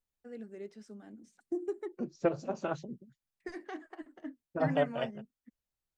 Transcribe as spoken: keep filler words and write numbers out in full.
de los derechos humanos. Un emoji.